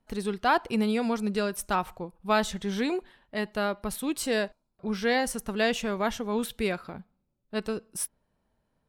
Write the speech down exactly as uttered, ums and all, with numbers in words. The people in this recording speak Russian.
результат, и на нее можно делать ставку. Ваш режим — это, по сути, уже составляющая вашего успеха. Это